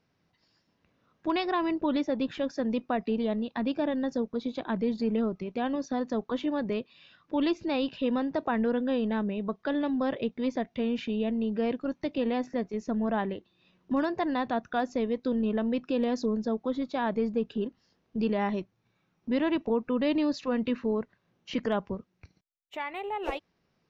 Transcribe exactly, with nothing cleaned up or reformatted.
पुणे ग्रामीण पोलीस अधीक्षक संदीप पाटील यांनी अधिकाऱ्यांना चौकशीचे आदेश दिले होते. त्यानुसार चौकशीमध्ये पोलीस न्यायिक हेमंत पांडुरंग इनामे, बक्कल नंबर एकवीस अठ्ठ्याऐंशी यांनी गैरकृत्य केले असल्याचे समोर आले. म्हणून त्यांना तात्काळ सेवेतून निलंबित केले असून चौकशीचे आदेश देखील दिले आहेत. Bureau report, today news twenty four, Shikrapur. चॅनेलला लाईक